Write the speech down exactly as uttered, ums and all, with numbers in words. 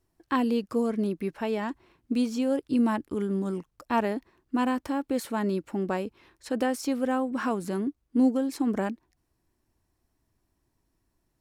आली गौहरनि बिफाया विजियर इमाद उल मुल्क आरो माराठा पेशवानि फंबाय सदाशिवराव भाऊजों मुगल सम्राट।